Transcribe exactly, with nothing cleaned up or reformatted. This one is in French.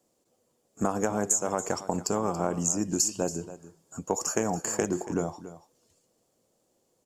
Margaret Sarah Carpenter a réalisé de Slade, un portrait en craie de couleur.